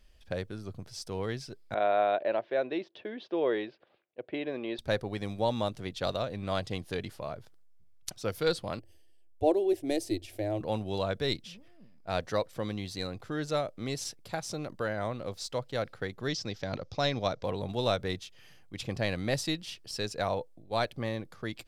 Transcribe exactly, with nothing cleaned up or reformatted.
Papers looking for stories. Uh, and I found these two stories appeared in the newspaper within one month of each other in nineteen thirty-five. So first one, bottle with message found on Wooleye Beach. Uh, dropped from a New Zealand cruiser. Miss Casson Brown of Stockyard Creek recently found a plain white bottle on Wooleye Beach which contained a message. Says our Whiteman Creek